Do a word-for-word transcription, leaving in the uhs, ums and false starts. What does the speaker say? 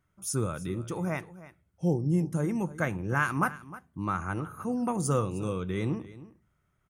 Sửa đến chỗ hẹn, Hổ nhìn thấy một cảnh lạ mắt mà hắn không bao giờ ngờ đến.